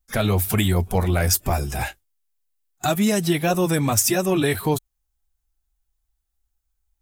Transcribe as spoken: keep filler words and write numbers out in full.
calofrío por la espalda. Había llegado demasiado lejos